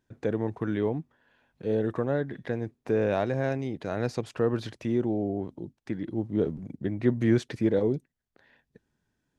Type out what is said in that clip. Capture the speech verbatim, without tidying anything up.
تقريبا كل يوم. آه، القناة كانت آه، عليها يعني كان عليها سبسكرايبرز كتير و- وبتجي- وبنجيب فيوز كتير قوي.